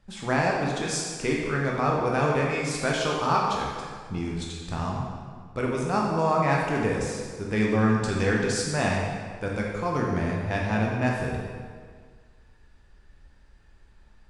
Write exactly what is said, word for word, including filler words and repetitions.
This rat was just capering about without any special object, mused Tom. But it was not long after this that they learned to their dismay that the colored man had had a method.